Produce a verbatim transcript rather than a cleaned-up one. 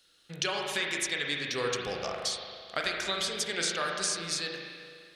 don't think it's going to be the Georgia Bulldogs. I think Clemson's going to start the season